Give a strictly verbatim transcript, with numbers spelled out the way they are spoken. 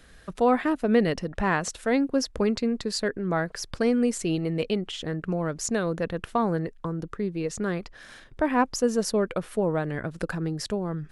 Before half a minute had passed, Frank was pointing to certain marks plainly seen in the inch and more of snow that had fallen on the previous night, perhaps as a sort of forerunner of the coming storm.